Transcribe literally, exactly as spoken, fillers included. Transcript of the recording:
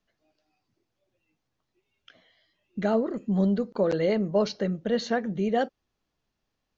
Gaur munduko lehen bost enpresak dira topatu.